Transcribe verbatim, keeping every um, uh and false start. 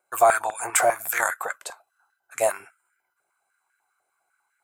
viable, and try VeraCrypt. Again,